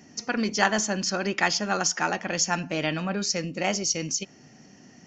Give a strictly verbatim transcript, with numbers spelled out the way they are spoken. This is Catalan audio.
per mitjà d'ascensor i caixa de l'escala carrer Sant Pere, números cent tres i cent cinc.